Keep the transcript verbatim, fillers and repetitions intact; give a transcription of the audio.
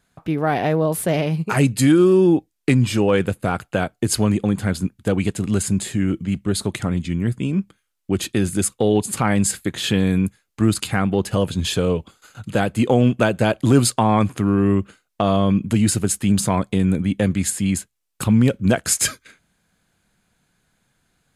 copyright, I will say. I do enjoy the fact that it's one of the only times that we get to listen to the Briscoe County Junior theme, which is this old science fiction Bruce Campbell television show that the only, that that lives on through um, the use of its theme song in the N B C's Coming Up Next.